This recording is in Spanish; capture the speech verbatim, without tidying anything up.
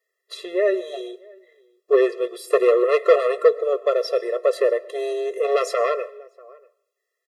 Sí, ahí pues me gustaría uno económico como para salir a pasear aquí en la sabana.